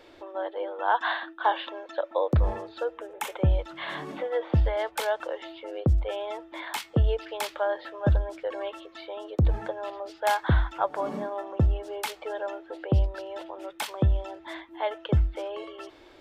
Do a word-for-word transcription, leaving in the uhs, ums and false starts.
karşınızda olduğumuzu bildiririz. Siz de size Burak Özçivit'in yepyeni paylaşımlarını görmek için YouTube kanalımıza abone olmayı ve videolarımızı beğenmeyi unutmayın. Herkese iyi